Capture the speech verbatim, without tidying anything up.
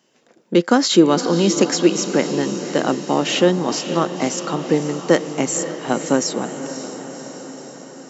Because she was only six weeks pregnant, the abortion was not as complicated as her first one.